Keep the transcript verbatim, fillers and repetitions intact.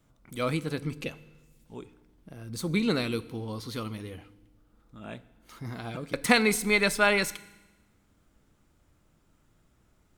Jag har hittat rätt mycket. Oj. Du såg bilden när jag la upp på sociala medier? Nej. Okay. Tennismedia Sverige.